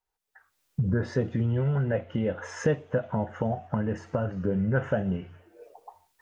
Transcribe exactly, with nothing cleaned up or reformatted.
De cette union naquirent sept enfants en l'espace de neuf années.